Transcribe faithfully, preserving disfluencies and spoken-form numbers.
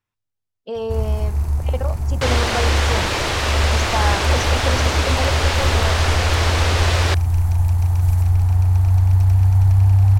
Eh, pero sí tenemos varias opciones. Está, pues, el que nosotros tenemos,